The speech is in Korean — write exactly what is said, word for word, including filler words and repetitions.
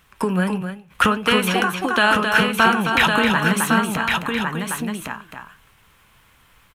꿈은 그런데 생각보다 금방 벽을 만났습니다. 벽을 만났습니다.